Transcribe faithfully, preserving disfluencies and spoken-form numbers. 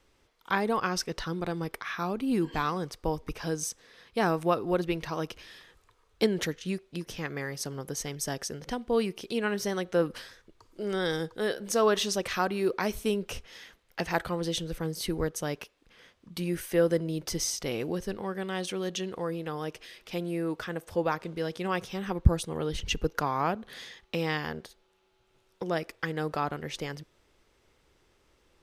I don't ask a ton, but I'm like, how do you balance both? Because yeah, of what, what is being taught, like in the church, you, you can't marry someone of the same sex in the temple. You can't, you know what I'm saying? Like the, uh, so it's just like, how do you, I think I've had conversations with friends too, where it's like, do you feel the need to stay with an organized religion, or, you know, like, can you kind of pull back and be like, you know, I can't have a personal relationship with God, and like, I know God understands